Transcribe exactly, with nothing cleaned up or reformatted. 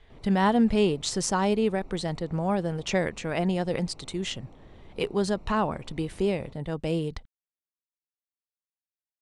To Madame Page, society represented more than the church or any other institution. It was a power to be feared and obeyed.